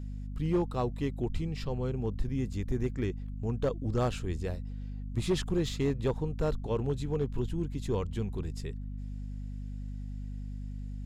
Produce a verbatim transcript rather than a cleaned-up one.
প্রিয় কাউকে কঠিন সময়ের মধ্যে দিয়ে যেতে দেখলে মনটা উদাস হয়ে যায়, বিশেষ করে সে যখন তার কর্মজীবনে প্রচুর কিছু অর্জন করেছে।